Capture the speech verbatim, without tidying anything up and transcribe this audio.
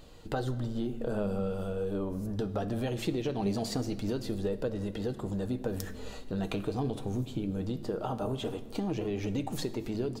Pas oublier euh, de, bah, de vérifier déjà dans les anciens épisodes si vous n'avez pas des épisodes que vous n'avez pas vus. Il y en a quelques-uns d'entre vous qui me dites « Ah bah oui, j'avais, tiens, je, je découvre cet épisode,